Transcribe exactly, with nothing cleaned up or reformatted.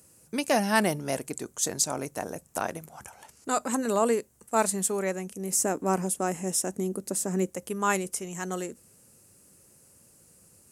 Mikä hänen merkityksensä oli tälle taidemuodolle? No hänellä oli varsin suuri jotenkin niissä varhaisvaiheissa, että niin kuin tuossa hän itsekin mainitsi, niin hän oli